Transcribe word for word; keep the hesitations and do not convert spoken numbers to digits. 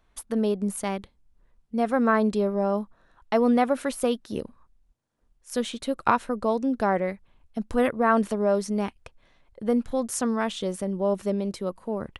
The maiden said, "Never mind, dear roe, I will never forsake you." So she took off her golden garter and put it round the roe's neck, then pulled some rushes and wove them into a cord.